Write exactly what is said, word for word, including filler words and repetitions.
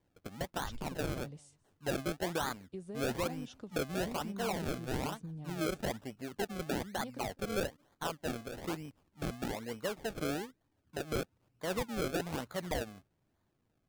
Bạn tham dự đội viên công đoàn, người dân được mua sắm các loại hàng hóa, nhu yếu phẩm phục vụ Tết Nguyên đán đảm bảo chất lượng, an toàn vệ sinh, đảm bảo nguồn gốc xuất xứ. Đặc biệt, có rất nhiều đơn hàng không đồng.